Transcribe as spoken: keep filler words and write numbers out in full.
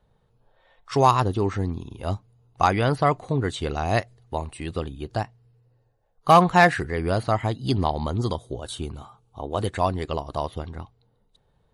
抓的就是你呀！把袁三控制起来，往局子里一带。刚开始这袁三还一脑门子的火气呢，啊，我得找你这个老道算账。